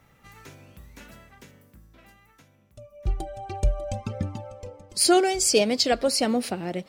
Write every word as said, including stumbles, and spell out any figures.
Solo insieme ce la possiamo fare.